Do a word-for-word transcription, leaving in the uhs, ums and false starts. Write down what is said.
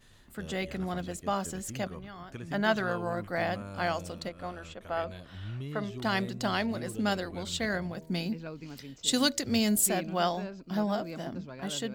For Jake and one of his bosses, Kevin Yount, another Aurora grad I also take ownership of, from time to time when his mother will share him with me. She looked at me and said, well, I love them. I should